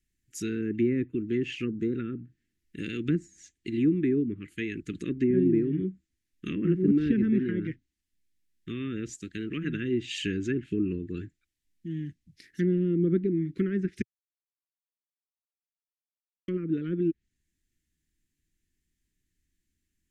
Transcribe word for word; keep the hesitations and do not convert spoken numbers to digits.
بياكل بيشرب بيلعب آه، بس اليوم بيومه حرفيا، انت بتقضي يوم ايوه بيومه اه ولا في ما كنتش دماغك هم الدنيا. حاجه. اه يا اسطى كان الواحد عايش زي الفل والله. مم. انا ما باجي لما بكون عايز افتكر العب الالعاب